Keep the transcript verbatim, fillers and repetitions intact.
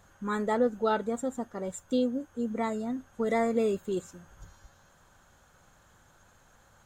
Manda a los guardias a sacar a Stewie y Brian fuera del edificio.